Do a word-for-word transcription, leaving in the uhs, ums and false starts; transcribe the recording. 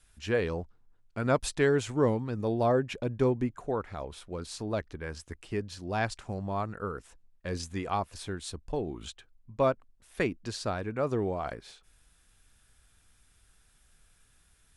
jail, an upstairs room in the large adobe courthouse was selected as the kids' last home on Earth, as the officers supposed, but fate decided otherwise.